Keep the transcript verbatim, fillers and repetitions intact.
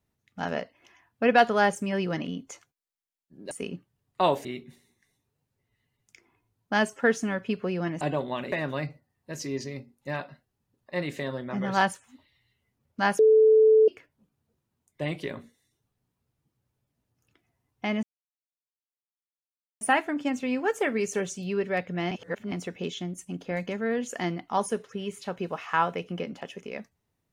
Love it. What about the last meal you want to eat? Let's see. Oh, feet. Last person or people you want to see? I don't want it. Family. That's easy. Yeah. Any family members. And the last, last week. Thank you. And aside from Cancer U, what's a resource you would recommend for cancer patients and caregivers? And also please tell people how they can get in touch with you.